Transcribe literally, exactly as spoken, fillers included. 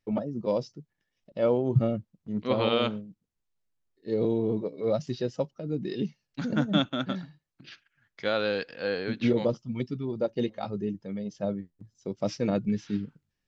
eu mais gosto é o Han. O Han. Então, eu, eu assistia só por causa dele. Cara, é, eu E te eu con- gosto muito do, daquele carro dele também, sabe? Sou fascinado nesse,